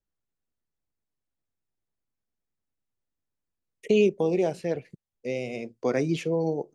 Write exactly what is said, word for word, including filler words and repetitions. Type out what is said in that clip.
Sí, podría ser. Eh, por ahí yo